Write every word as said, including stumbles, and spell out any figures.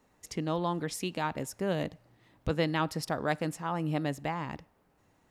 to no longer see God as good, but then now to start reconciling him as bad.